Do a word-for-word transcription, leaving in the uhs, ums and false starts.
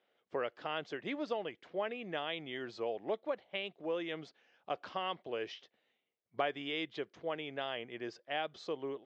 for a concert. He was only twenty-nine years old. Look what Hank Williams accomplished by the age of twenty-nine. It is absolutely